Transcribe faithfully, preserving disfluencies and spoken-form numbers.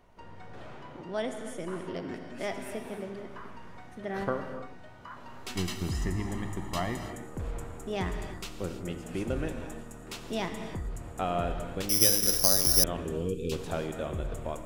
What is the city limit? The city limit. Cur is the city limit to drive? Yeah. What, it means speed limit? Yeah. Uh, when you get in the car and you get on the road, it will tell you down at the bottom.